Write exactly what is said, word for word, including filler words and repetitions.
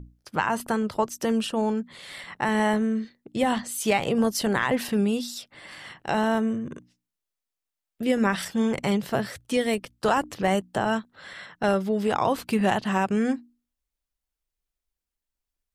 war es dann trotzdem schon ähm, ja sehr emotional für mich. Ähm, wir machen einfach direkt dort weiter, äh, wo wir aufgehört haben.